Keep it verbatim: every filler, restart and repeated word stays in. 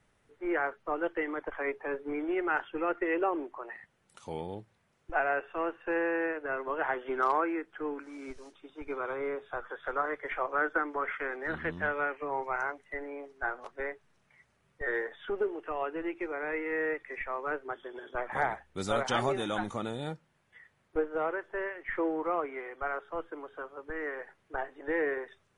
هر سال قیمت خرید تضمینی محصولات اعلام میکنه. خب بر اساس در واقع هزینه‌های تولید، اون چیزی که برای صرف صلاح کشاورزم باشه، نرخ تورم و همچنین در واقع سود متعادلی که برای کشاورز مد نظر هست. وزارت جهاد اعلام میکنه؟ وزارت شورای بر اساس مصوبه مجلس